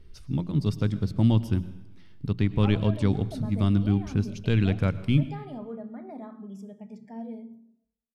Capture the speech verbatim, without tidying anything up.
mogą zostać bez pomocy. Do tej pory oddział obsługiwany był przez cztery lekarki,